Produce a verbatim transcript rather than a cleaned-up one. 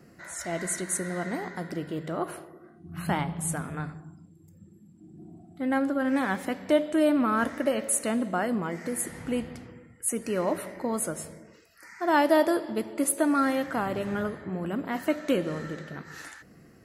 Statistics എന്ന് പറഞ്ഞാൽ aggregate of facts ആണ്. രണ്ടാമത് പറയുന്നത് affected to A marked extent by multiplicity of causes. അതായത് അത് വ്യത്യസ്തമായ കാര്യങ്ങൾ മൂലം എഫക്റ്റ് ചെയ്തുകൊണ്ടിരിക്കണം.